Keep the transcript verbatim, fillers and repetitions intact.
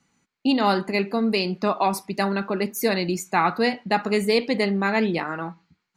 Inoltre il convento ospita una collezione di statue da presepe del Maragliano.